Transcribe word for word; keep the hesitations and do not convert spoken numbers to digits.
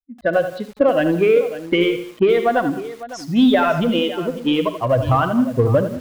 चलच्चित्ररङ्गे ते केवलं स्वीयाभिनेतुः एव अवधानं कुर्वन्ति।